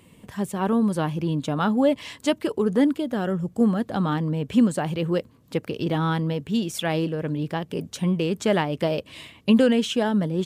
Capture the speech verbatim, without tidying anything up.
हजारों मुजाहिरीन जमा हुए, जबकि उर्दन के दारुल हुकूमत अमान में भी मुजाहिरे हुए, जबकि ईरान में भी इसराइल और अमेरिका के झंडे जलाए गए। Indonesia, Malaysia